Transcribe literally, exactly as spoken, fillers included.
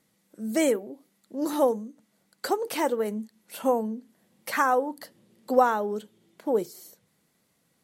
fyw, nghlwm, cwm cerwyn, rhwng, cawg, gwawr, pwyth.